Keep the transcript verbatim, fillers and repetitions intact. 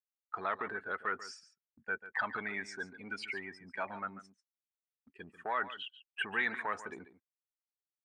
collaborative efforts that companies and industries and governments can forge to reinforce that